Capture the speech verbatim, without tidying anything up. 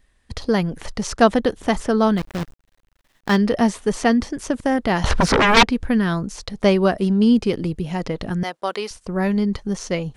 at length discovered at Thessalonica, and as the sentence of their death was already pronounced, they were immediately beheaded and their bodies thrown into the sea.